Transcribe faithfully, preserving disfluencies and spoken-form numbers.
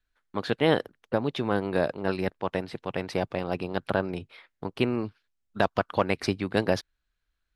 Maksudnya kamu cuma nggak ngelihat potensi-potensi apa yang lagi ngetren nih. Mungkin dapat koneksi juga nggak